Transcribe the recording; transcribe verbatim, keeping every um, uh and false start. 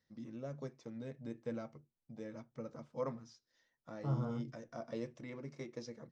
vi la cuestión de, de, de la, de las plataformas. Ajá. Hay, hay, hay streamers que, que se cambian